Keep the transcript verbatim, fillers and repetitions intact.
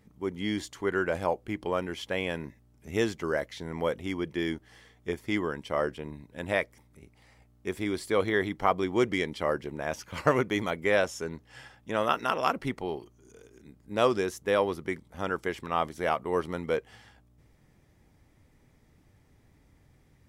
would use Twitter to help people understand his direction and what he would do if he were in charge. And, and heck, if he was still here, he probably would be in charge of NASCAR, would be my guess. And, you know, not, not a lot of people know this. Dale was a big hunter, fisherman, obviously outdoorsman, but